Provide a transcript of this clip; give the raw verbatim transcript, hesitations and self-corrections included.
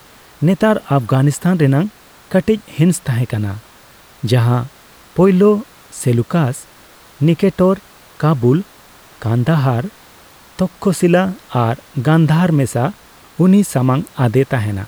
ᱱᱮᱛᱟᱨ ᱟᱯᱷᱜᱟᱱᱤᱥᱛᱷᱟᱱ ᱨᱮᱱᱟᱜ ᱠᱟᱴᱤᱪ ᱦᱤᱸᱥ ᱛᱟᱦᱮᱸ ᱠᱟᱱᱟ, ᱡᱟᱦᱟᱸ ᱯᱳᱭᱞᱳ ᱥᱮᱞᱩᱠᱟᱥ, ᱱᱤᱠᱮᱴᱚᱨ, ᱠᱟᱵᱩᱞ, ᱠᱟᱱᱫᱟᱦᱟᱨ, ᱛᱚᱠᱠᱷᱚᱥᱤᱞᱟ ᱟᱨ ᱜᱟᱱᱫᱷᱟᱨ ᱢᱮᱥᱟ ᱩᱱᱤ ᱥᱟᱢᱟᱝ ᱟᱫᱮ ᱛᱟᱦᱮᱱᱟ ᱾